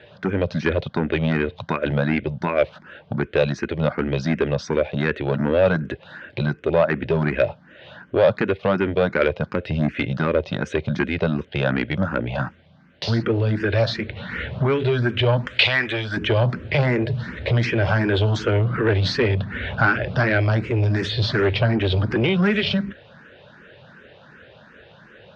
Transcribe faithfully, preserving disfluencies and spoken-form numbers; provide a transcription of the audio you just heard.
اتهمت الجهات التنظيمية للقطاع المالي بالضعف، وبالتالي ستمنح المزيد من الصلاحيات والموارد للاطلاع بدورها. وأكد فرادنبرغ على ثقته في إدارة أسيك الجديدة للقيام بمهامها. We believe that ASIC will do the job, can do the job, and Commissioner Hayne has also already said uh, they are making the necessary changes. And with the new leadership